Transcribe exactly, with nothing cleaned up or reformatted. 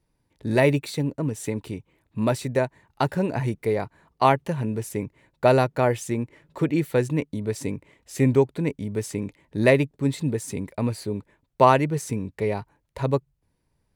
ꯂꯥꯏꯔꯤꯛꯁꯪ ꯑꯃ ꯁꯦꯝꯈꯤ, ꯃꯁꯤꯗ ꯑꯈꯪ-ꯑꯍꯩ ꯀꯌꯥ, ꯑꯥꯔꯊ ꯍꯟꯕꯁꯤꯡ, ꯀꯂꯥꯀꯥꯔꯁꯤꯡ, ꯈꯨꯠꯏ ꯐꯖꯅ ꯏꯕꯁꯤꯡ, ꯁꯤꯟꯗꯣꯛꯇꯨꯅ ꯏꯕꯁꯤꯡ, ꯂꯥꯏꯔꯤꯛ ꯄꯨꯟꯁꯤꯟꯕꯁꯤꯡ ꯑꯃꯁꯨꯡ ꯄꯥꯔꯤꯕꯁꯤꯡ ꯀꯌꯥ ꯊꯕꯛ